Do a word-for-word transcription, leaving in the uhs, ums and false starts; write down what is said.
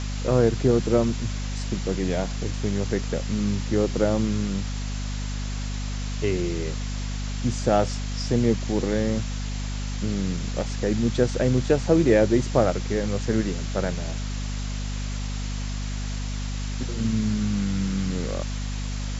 A ver, ¿qué otra? Disculpa que ya el sueño afecta. Mm, ¿Qué otra? Mm, eh, quizás se me ocurre. Mm, es que hay muchas, hay muchas habilidades de disparar que no servirían para nada. Mm,